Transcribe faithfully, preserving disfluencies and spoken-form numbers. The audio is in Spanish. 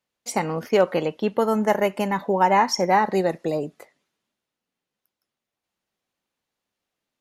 se anunció que el equipo donde Requena jugará será River Plate.